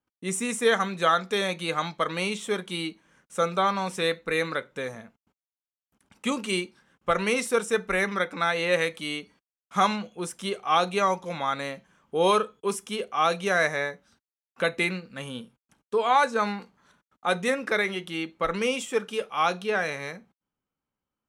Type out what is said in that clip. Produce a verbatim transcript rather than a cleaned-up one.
इसी से हम जानते हैं कि हम परमेश्वर की संतानों से प्रेम रखते हैं, क्योंकि परमेश्वर से प्रेम रखना यह है कि हम उसकी आज्ञाओं को माने, और उसकी आज्ञाएं हैं कठिन नहीं। तो आज हम अध्ययन करेंगे कि परमेश्वर की आज्ञाएं हैं